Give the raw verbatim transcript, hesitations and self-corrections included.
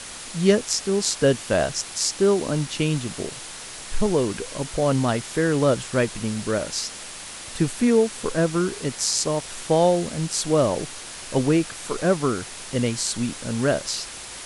yet still steadfast, still unchangeable, pillowed upon my fair love's ripening breast, to feel forever its soft fall and swell, awake forever in a sweet unrest.